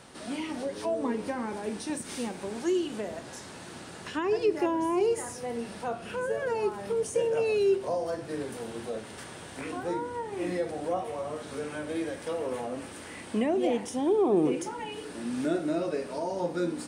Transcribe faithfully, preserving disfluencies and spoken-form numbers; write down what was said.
Yeah, we're, oh my God, I just can't believe it. Hi, I've you guys. Seen that many puppies Hi, come see me. All I did was like, I didn't think any of them were Rottweilers, so they don't have any of that color on them. No, yeah. they don't. They might. No, no, they all of them.